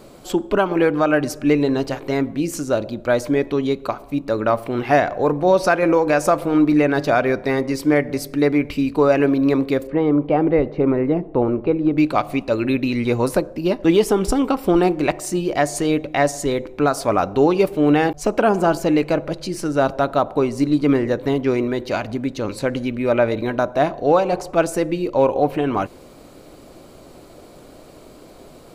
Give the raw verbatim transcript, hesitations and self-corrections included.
Super AMOLED वाला display लेना चाहते हैं बीस हज़ार की प्राइस में तो ये काफ़ी तगड़ा फ़ोन है। और बहुत सारे लोग ऐसा फ़ोन भी लेना चाह रहे होते हैं जिसमें डिस्प्ले भी ठीक हो, एल्यूमिनियम के फ्रेम, कैमरे अच्छे मिल जाएं, तो उनके लिए भी काफ़ी तगड़ी डील ये हो सकती है। तो ये सैमसंग का फ़ोन है Galaxy S eight, S eight plus वाला। दो ये फ़ोन है सत्रह हज़ार से लेकर पच्चीस हज़ार तक आपको इजीली जो मिल जाते हैं, जो इनमें चार जी बी चौंसठ जी बी वाला वेरियंट आता है ओ एल एक्स पर से भी और ऑफलाइन मार्केट